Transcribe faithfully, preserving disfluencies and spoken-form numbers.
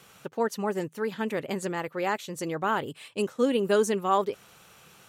Supports more than three hundred enzymatic reactions in your body, including those involved in